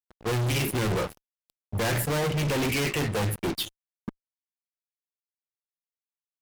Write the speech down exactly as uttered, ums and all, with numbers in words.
when he is nervous. That's why he delegated the speech.